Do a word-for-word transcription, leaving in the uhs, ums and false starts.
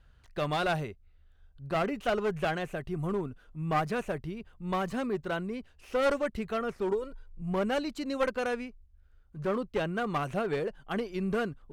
कमाल आहे! गाडी चालवत जाण्यासाठी म्हणून माझ्यासाठी माझ्या मित्रांनी सर्व ठिकाणं सोडून मनालीची निवड करावी. जणू त्यांना माझा वेळ आणि इंधन